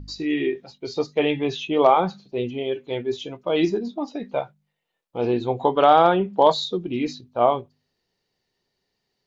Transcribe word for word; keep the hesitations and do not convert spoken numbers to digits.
Se as pessoas querem investir lá, se tu tem dinheiro, quer investir no país, eles vão aceitar. Mas eles vão cobrar impostos sobre isso e tal.